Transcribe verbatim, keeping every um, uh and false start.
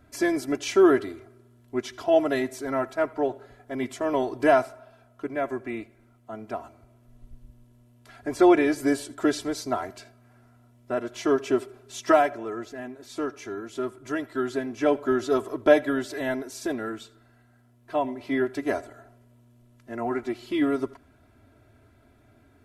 Sin's maturity, which culminates in our temporal and eternal death, could never be undone. And so it is this Christmas night that a church of stragglers and searchers, of drinkers and jokers, of beggars and sinners come here together in order to hear the